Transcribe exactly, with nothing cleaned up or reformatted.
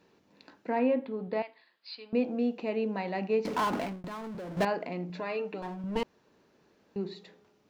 Prior to that, she made me carry my luggage up and down the belt and trying to make me used.